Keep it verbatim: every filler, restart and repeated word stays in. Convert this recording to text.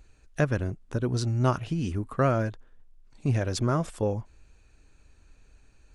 evident that it was not he who cried. He had his mouth full.